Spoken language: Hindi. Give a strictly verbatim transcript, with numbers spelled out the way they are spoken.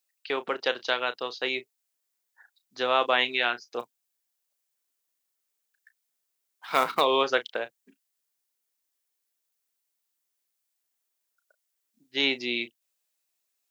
के ऊपर चर्चा का तो सही जवाब आएंगे आज तो। हाँ हो सकता है। जी जी।